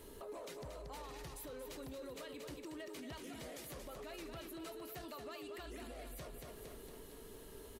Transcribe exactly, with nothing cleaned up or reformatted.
Solo konyolo bali putule filaki. Bagai bazu no kusanga baikazi.